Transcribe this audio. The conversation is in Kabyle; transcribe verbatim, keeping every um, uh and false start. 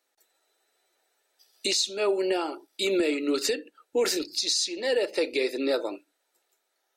Ismawen-a imaynuten ur ten-tessin ara taggayt-nniḍen.